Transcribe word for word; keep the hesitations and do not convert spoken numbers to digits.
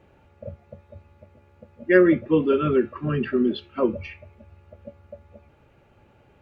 Gary pulled another coin from his pouch.